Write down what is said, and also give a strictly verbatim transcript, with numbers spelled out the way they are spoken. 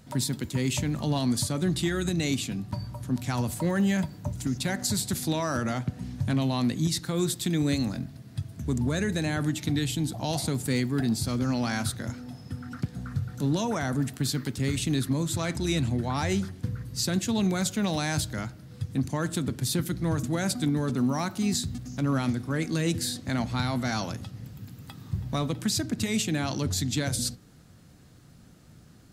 Precipitation along the southern tier of the nation, from California through Texas to Florida and along the East Coast to New England, with wetter than average conditions also favored in southern Alaska. Below average precipitation is most likely in Hawaii, central and western Alaska, in parts of the Pacific Northwest and northern Rockies, and around the Great Lakes and Ohio Valley. While the precipitation outlook suggests